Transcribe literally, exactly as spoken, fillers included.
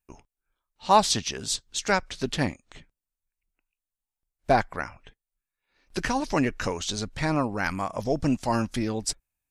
Hostages strapped to the tank. Background. The California coast is a panorama of open farm fields